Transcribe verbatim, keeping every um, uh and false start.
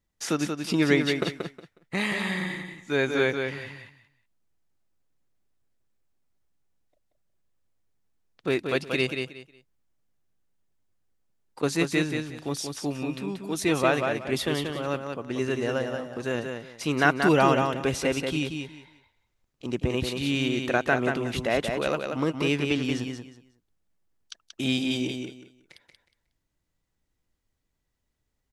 Sou do, Sou do Team Rage. Zoe, zoe. Pode, pode crer. Com certeza, ficou muito conservada, cara. Impressionante com ela, com a beleza dela. É uma coisa, assim, natural, né? Tu percebe que, independente de tratamento estético, ela manteve a beleza. E...